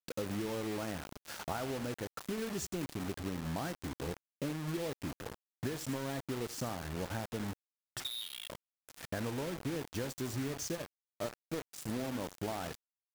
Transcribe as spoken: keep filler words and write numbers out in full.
of your land. I will make a clear distinction between my people and your people. This miraculous sign will happen. And the Lord did just as he had said. A thick swarm of flies